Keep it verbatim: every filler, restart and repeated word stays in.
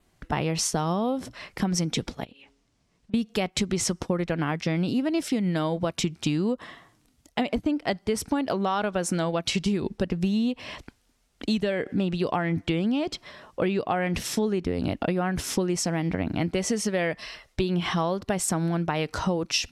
by yourself comes into play. We get to be supported on our journey, even if you know what to do. I mean, I think at this point, a lot of us know what to do, but we either maybe you aren't doing it, or you aren't fully doing it, or you aren't fully surrendering. And this is where being held by someone, by a coach,